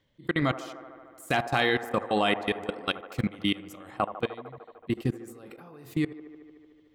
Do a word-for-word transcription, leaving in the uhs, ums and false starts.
he pretty much satires the whole idea that like comedians are helping, because he's like, oh, if you